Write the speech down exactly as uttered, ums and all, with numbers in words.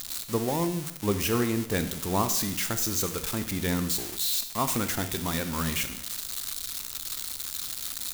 The long, luxuriant, and glossy tresses of the Typee damsels often attracted my admiration.